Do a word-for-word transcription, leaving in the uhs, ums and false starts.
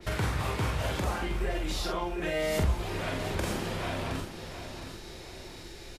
Body ready, show me.